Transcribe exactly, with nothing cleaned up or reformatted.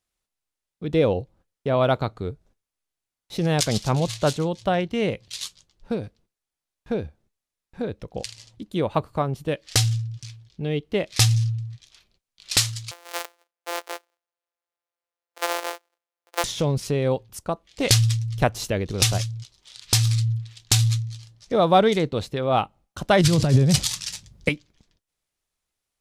腕を柔らかくしなやかに保った状態でふうふうふうとこう息を吐く感じで抜いてクッション性を使ってキャッチしてあげてください。では悪い例としては硬い状態でね